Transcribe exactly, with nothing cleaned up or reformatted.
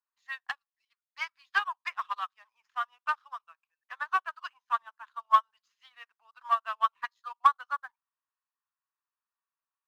وجدان وبيئة هلاك يعني إنسانية خوان ذاك أما ذات تقول إنسانية خوان الجزيرة بودر ما ده وان حج لقمان ده ذات